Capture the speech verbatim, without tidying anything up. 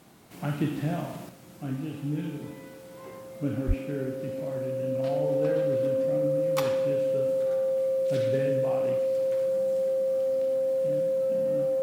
I could tell. I just knew when her spirit departed, and all there was in front of me was just a, a dead body.